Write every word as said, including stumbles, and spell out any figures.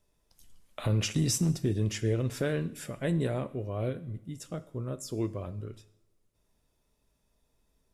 Anschließend wird in schweren Fällen für ein Jahr oral mit Itraconazol behandelt.